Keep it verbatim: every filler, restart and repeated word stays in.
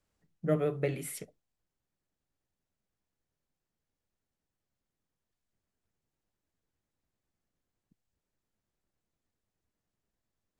proprio bellissimo.